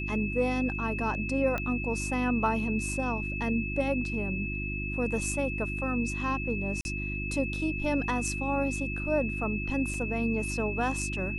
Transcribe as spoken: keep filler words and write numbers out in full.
And then I got dear Uncle Sam by himself and begged him, for the sake of Firm's happiness, to keep him as far as he could from Pennsylvania Sylvester,